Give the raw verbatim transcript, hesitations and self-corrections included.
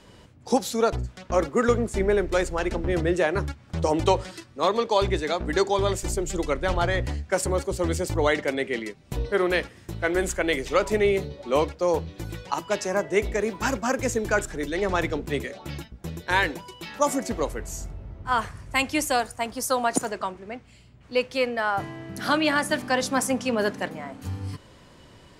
खूबसूरत और good looking female employees हमारी कंपनी में मिल जाए ना, तो हम तो नॉर्मल कॉल की जगह वीडियो कॉल वाला सिस्टम शुरू करते हैं हमारे कस्टमर्स को सर्विसेज प्रोवाइड करने के लिए। फिर उन्हें कन्विंस करने की जरूरत ही नहीं है। लोग तो आपका चेहरा देख कर ही भर भर के सिम कार्ड्स खरीद लेंगे हमारी कंपनी के। And profits he profits. Thank you sir, thank you so much for the complement. लेकिन uh, हम यहाँ सिर्फ करिश्मा सिंह की मदद करने आए हैं।